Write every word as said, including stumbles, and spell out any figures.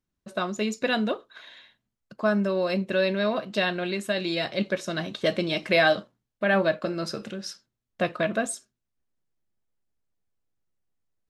Estábamos ahí esperando. Cuando entró de nuevo, ya no le salía el personaje que ya tenía creado para jugar con nosotros. ¿Te acuerdas?